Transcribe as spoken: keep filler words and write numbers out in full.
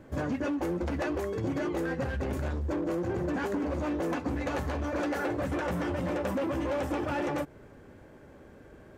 Sidam sidam sidam agadi tak ko son ak mi ga kamara ya ko sa na ko ni o sa bari